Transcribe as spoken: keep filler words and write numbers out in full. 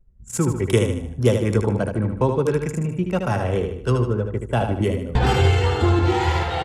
Su pequeña, ya he querido compartir un poco de lo que significa para él todo lo que está viviendo.